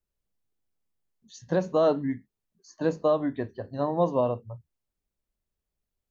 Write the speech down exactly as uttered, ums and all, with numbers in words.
Stres daha büyük. Stres daha büyük etken. İnanılmaz baharatlı.